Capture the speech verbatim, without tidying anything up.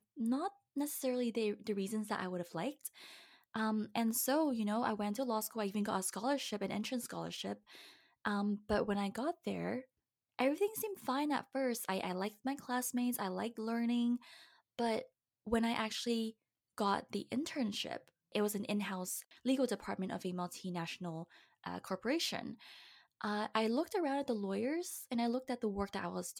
not necessarily the, the reasons that I would have liked. Um, and so, you know, I went to law school. I even got a scholarship, an entrance scholarship. Um, but when I got there, everything seemed fine at first. I, I liked my classmates. I liked learning. But when I actually got the internship, it was an in-house legal department of a multinational uh, corporation. Uh, I looked around at the lawyers and I looked at the work that I was